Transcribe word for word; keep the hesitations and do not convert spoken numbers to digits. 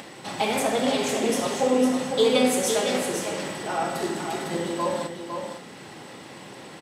And then suddenly introduce a whole alien system uh, to, uh, to the people.